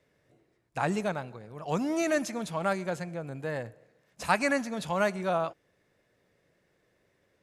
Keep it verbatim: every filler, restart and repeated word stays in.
난리가 난 거예요. 우리 언니는 지금 전화기가 생겼는데 자기는 지금 전화기가